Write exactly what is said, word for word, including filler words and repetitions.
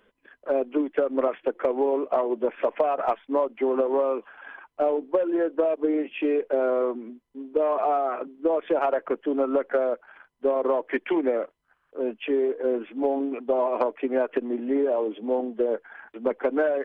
دوی ته مرسته کول او د سفر اسناد جوړول او بل دا به چې دا داسې حرکتونه لکه دا راکټونه چې زموږ د حاکمیت ملي او زموږ د ځمکنۍ